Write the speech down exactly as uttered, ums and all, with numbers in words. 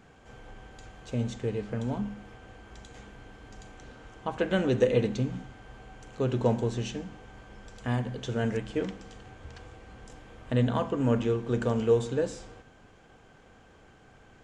change to a different one. After done with the editing, go to composition, add to render queue, and in output module click on lossless